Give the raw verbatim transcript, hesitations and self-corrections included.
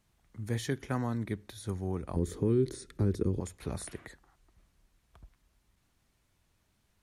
Wäscheklammern gibt es sowohl aus Holz als auch aus Plastik.